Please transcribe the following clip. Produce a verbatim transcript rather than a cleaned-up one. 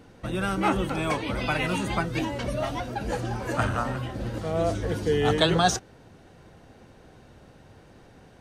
Yo nada más los veo para que no se espanten. Ajá. Ah, este, Acá el yo... más